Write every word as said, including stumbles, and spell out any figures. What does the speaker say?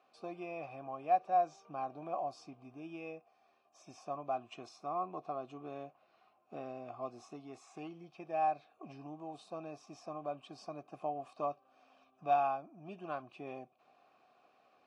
سوی حمایت از مردم آسیب دیده سیستان و بلوچستان با توجه به حادثه سیلی که در جنوب استان سیستان و بلوچستان اتفاق افتاد و میدونم که